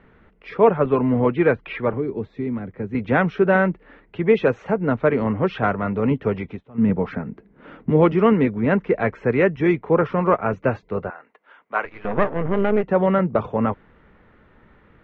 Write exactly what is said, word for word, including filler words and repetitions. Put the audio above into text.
چهار هزار مهاجر از کشورهای آسیای مرکزی جمع شدند که بیش از صد نفر آنها شهروندانی تاجیکستان می باشند. مهاجران می گویند که اکثریت جای کارشان را از دست دادند. بر علاوه آنها نمی توانند به خانه